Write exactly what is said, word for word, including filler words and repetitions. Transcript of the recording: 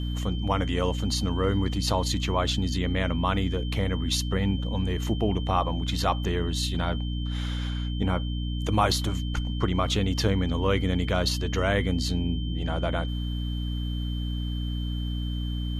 One of the elephants in the room with this whole situation is the amount of money that Canterbury spend on their football department, which is up there as, you know, you know, the most of pretty much any team in the league. And then he goes to the Dragons and, you know, they don't